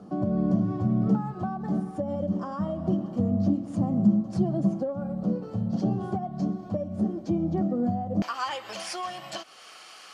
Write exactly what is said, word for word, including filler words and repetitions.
My mama said I'd be good, she'd send me to the store. She said she'd bake some gingerbread. I would sweep the